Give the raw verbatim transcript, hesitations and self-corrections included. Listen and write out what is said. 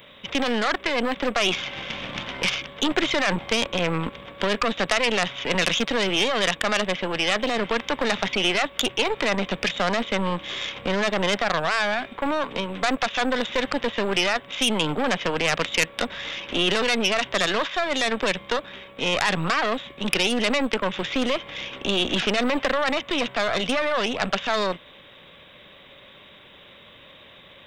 Destino al norte de nuestro país. Es impresionante eh, poder constatar en, las, en el registro de video de las cámaras de seguridad del aeropuerto con la facilidad que entran estas personas en, en una camioneta robada, cómo eh, van pasando los cercos de seguridad, sin ninguna seguridad por cierto, y logran llegar hasta la losa del aeropuerto eh, armados increíblemente con fusiles y, y finalmente roban esto, y hasta el día de hoy han pasado